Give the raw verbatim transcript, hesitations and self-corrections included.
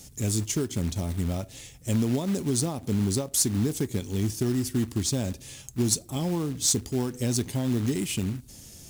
as a church I'm talking about, and the one that was up, and was up significantly, thirty-three percent, was our support as a congregation